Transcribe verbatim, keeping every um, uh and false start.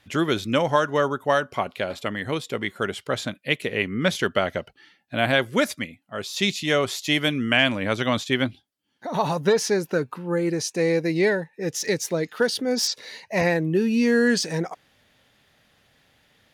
Druva's No Hardware Required podcast. I'm your host, W. Curtis Preston, a k a. Mister Backup. And I have with me our C T O, Stephen Manley. How's it going, Stephen? Oh, this is the greatest day of the year. It's it's like Christmas and New Year's and